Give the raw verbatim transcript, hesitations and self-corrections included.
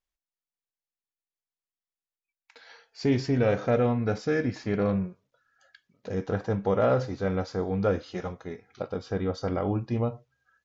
Sí, sí, la dejaron de hacer, hicieron eh, tres temporadas y ya en la segunda dijeron que la tercera iba a ser la última.